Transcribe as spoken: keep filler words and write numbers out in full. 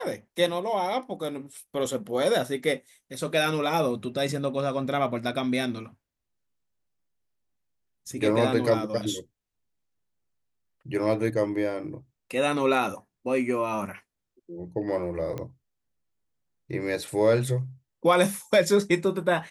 Que no lo haga porque no- pero se puede, así que eso queda anulado. Tú estás diciendo cosas contrarias por estar cambiándolo. Así Yo que no la queda estoy anulado eso. cambiando. Yo no la estoy cambiando. Queda anulado. Voy yo ahora. Como anulado. Y mi esfuerzo. ¿Cuál es eso si tú te estás